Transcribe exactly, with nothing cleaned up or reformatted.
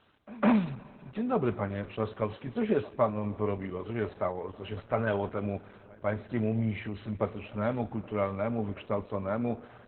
Dzień dobry, panie Trzaskowski. Co się z panem porobiło? Co się stało? Co się stanęło temu pańskiemu misiu sympatycznemu, kulturalnemu, wykształconemu,